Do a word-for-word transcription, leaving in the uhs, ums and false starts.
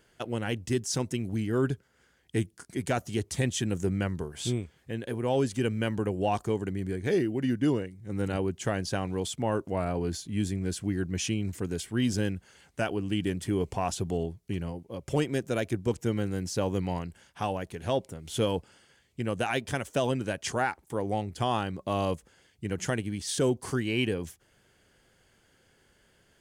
when I did something weird, it it got the attention of the members. Mm. And it would always get a member to walk over to me and be like, hey, what are you doing? And then I would try and sound real smart while I was using this weird machine for this reason. That would lead into a possible, you know, appointment that I could book them and then sell them on how I could help them. So, you know, that I kind of fell into that trap for a long time of, you know, trying to be so creative.